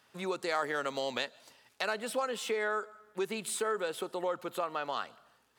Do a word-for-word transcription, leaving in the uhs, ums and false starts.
you what they are here in a moment. And I just want to share with each service what the Lord puts on my mind.